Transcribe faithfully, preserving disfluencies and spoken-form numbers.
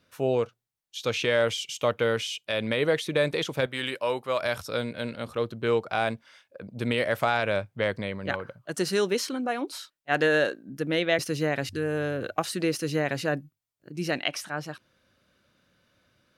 voor stagiairs, starters en meewerkstudenten is? Of hebben jullie ook wel echt een, een, een grote bulk aan de meer ervaren werknemer ja, nodig? Het is heel wisselend bij ons. Ja, de, de meewerkstagiaires, de afstudeerstagiaires, ja, die zijn extra, zeg.